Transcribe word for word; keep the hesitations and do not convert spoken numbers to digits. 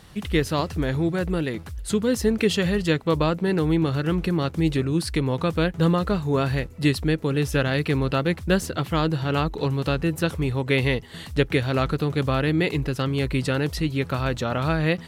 के साथ मैं हूं उबैद मलिक। सुबह सिंध के शहर जैकबाबाद में नौवीं मुहर्रम के मातमी जुलूस के मौका पर धमाका हुआ है, जिसमें पुलिस ज़राए के मुताबिक दस अफराद हलाक और मुतादिद जख्मी हो गए हैं, जबकि हलाकतों के बारे में इंतजामिया की जानिब से ये कहा जा रहा है